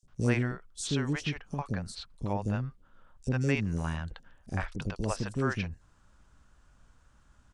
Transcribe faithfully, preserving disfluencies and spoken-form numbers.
Later, Sir Richard Hawkins called them the Maidenland, after the Blessed Virgin.